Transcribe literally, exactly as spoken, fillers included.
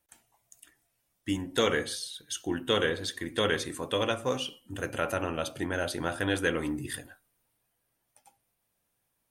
Pintores, escultores, escritores y fotógrafos retrataron las primeras imágenes de lo indígena.